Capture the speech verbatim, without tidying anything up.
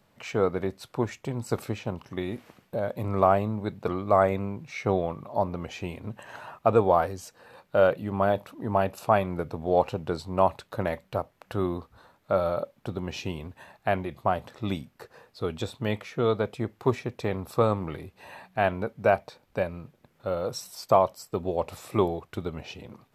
make sure that it's pushed in sufficiently uh, in line with the line shown on the machine. Otherwise, uh, you might you might find that the water does not connect up to uh, to the machine and it might leak. So just make sure that you push it in firmly, and that then uh, starts the water flow to the machine.